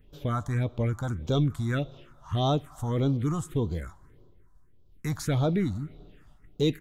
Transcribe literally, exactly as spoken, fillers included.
फातिहा पढ़कर दम किया, हाथ फौरन दुरुस्त हो गया। एक सहाबी एक